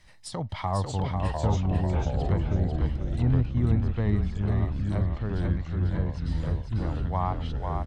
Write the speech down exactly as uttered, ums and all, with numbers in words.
so powerful, so powerful, so moving, especially, especially in the healing space. Um, as a person who has, you know, watched, watched.